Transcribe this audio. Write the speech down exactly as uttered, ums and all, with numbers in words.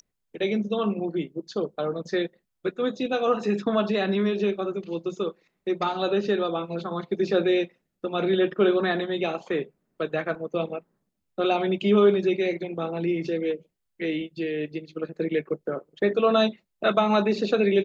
এটা কিন্তু তোমার মুভি, বুঝছো? কারণ হচ্ছে তুমি চিন্তা করো যে তোমার যে অ্যানিমের যে কথা তুমি বলতেছো, এই বাংলাদেশের বা বাংলা সংস্কৃতির সাথে তোমার রিলেট করে কোনো অ্যানিমে কি আছে বা দেখার মতো আমার? তাহলে আমি নি- কিভাবে নিজেকে একজন বাঙালি হিসেবে এই যে জিনিসগুলোর সাথে রিলেট করতে পারবো? সেই তুলনায় আহ, বাংলাদেশের সাথে রিলেট